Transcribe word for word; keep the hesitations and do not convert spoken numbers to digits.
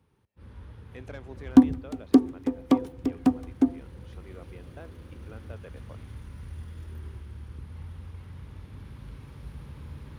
Entra en funcionamiento la sistematización y automatización, sonido ambiental y planta telefónica.